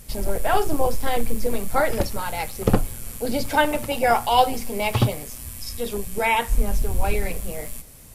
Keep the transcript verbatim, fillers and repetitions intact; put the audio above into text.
That was the most time-consuming part in this mod, actually, was just trying to figure out all these connections. It's just rat's nest of wiring here.